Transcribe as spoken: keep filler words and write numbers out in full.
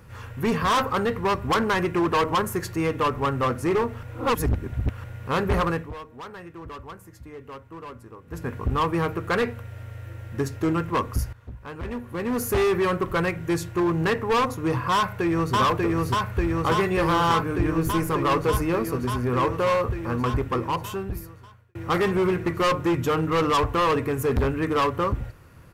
We have a network one ninety-two dot one sixty-eight dot one dot zero and we have a network one ninety-two dot one sixty-eight dot two dot zero, this network. Now we have to connect these two networks, and when you when you say we want to connect these two networks, we have to use have router to use have to use again you have to use see some routers here. So this is your router and multiple options. Again we will pick up the general router, or you can say generic router.